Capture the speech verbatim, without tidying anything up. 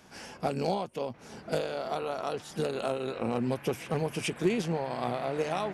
al nuoto, eh, al, al, al, al, moto, al motociclismo, alle auto.